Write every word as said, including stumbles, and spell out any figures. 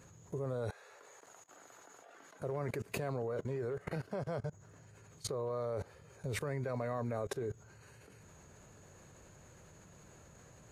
we're gonna, I don't want to get the camera wet neither. So uh, it's raining down my arm now too.